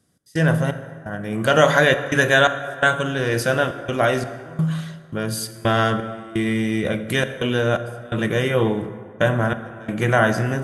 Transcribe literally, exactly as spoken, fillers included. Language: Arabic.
بس انا فاهم، يعني نجرب حاجه جديده كده، الواحد كل سنه بيقول عايز، بس ما بيأجلها كل السنه اللي جايه، وفاهم هنأجلها عايزين